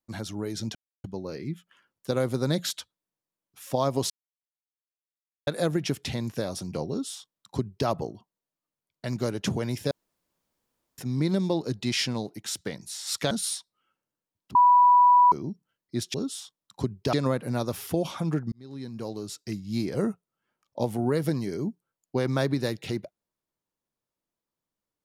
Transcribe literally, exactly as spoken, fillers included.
has reason to believe that over the next five or six, an average of ten thousand dollars could double and go to twenty thousand dollars with minimal additional expense. Scans is just could generate another four hundred million dollars a year of revenue where maybe they'd keep